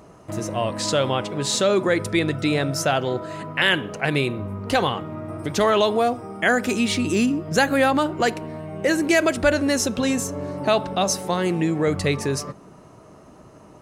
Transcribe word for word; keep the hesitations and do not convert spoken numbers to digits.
this arc so much. It was so great to be in the D M saddle. And, I mean, come on. Victoria Longwell, Erika Ishii, Zakoyama, like, it doesn't get much better than this, so please help us find new rotators.